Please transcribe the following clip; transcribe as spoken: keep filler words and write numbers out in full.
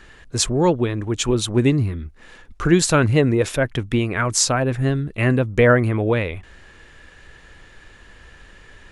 This whirlwind, which was within him, produced on him the effect of being outside of him and of bearing him away.